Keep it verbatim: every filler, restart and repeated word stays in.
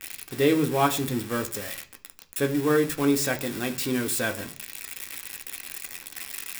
Today was Washington's birthday, February twenty-second, nineteen oh seven.